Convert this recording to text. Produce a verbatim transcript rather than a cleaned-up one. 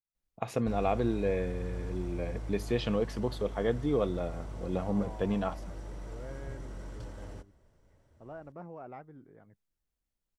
احسن من العاب ال- البلاي ستيشن واكس بوكس والحاجات دي، ولا ولا هم التانيين اه احسن؟ سؤال سؤال. والله انا بهوى العاب ال... يعني